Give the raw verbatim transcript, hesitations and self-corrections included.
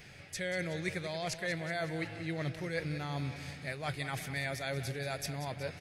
turn or lick of the ice cream or however you want to put it. And um, yeah, lucky enough for me, I was able to do that tonight. But